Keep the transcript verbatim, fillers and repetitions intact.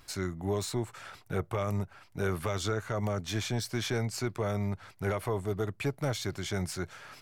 głosów. Pan Warzecha ma dziesięć tysięcy, pan Rafał Weber piętnaście tysięcy